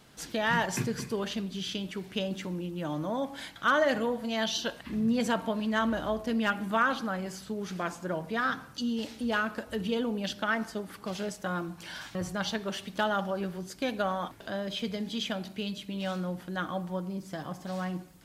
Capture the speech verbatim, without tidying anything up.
z tych stu osiemdziesięciu pięciu milionów, ale również nie zapominamy o tym, jak ważna jest służba zdrowia i jak wielu mieszkańców korzysta z naszego szpitala wojewódzkiego. siedemdziesiąt pięć milionów na obwodnicę Ostrołęki